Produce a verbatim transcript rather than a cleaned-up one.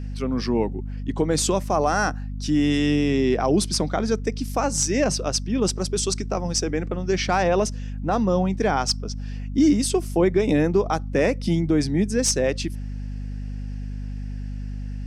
entrou no jogo e começou a falar que a U S P São Carlos ia ter que fazer as, as pílulas para as pessoas que estavam recebendo, para não deixar elas na mão, entre aspas. E isso foi ganhando até que em dois mil e dezessete